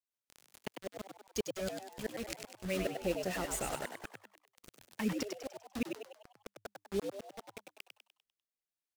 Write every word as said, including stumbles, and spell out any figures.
rainbow cake to help celebrate. I did